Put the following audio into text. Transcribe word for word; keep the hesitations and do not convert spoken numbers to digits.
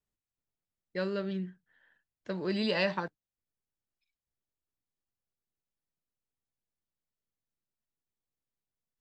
يلا بينا. طب قولي لي اي حاجة.